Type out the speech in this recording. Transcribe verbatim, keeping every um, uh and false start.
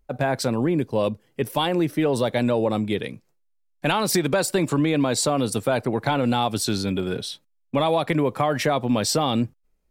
packs on Arena Club, it finally feels like I know what I'm getting. And honestly, the best thing for me and my son is the fact that we're kind of novices into this. When I walk into a card shop with my son,